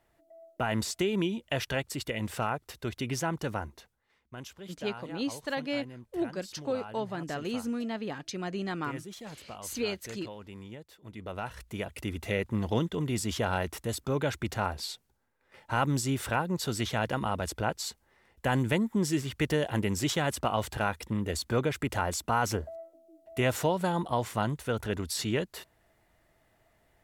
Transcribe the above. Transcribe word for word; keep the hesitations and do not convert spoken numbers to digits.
Beim STEMI erstreckt sich der Infarkt durch die gesamte Wand. Tijekom istrage u Grčkoj o vandalizmu i navijačima Dinama. Svjetski koordiniert und überwacht die Aktivitäten rund um die Sicherheit des Bürgerspitals. Haben Sie Fragen zur Sicherheit am Arbeitsplatz? Dann wenden Sie sich bitte an den Sicherheitsbeauftragten des Bürgerspitals Basel. Der Vorwärmaufwand wird reduziert